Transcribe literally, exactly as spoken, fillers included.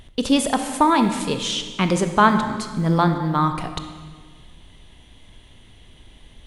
It is a fine fish and is abundant in the London market.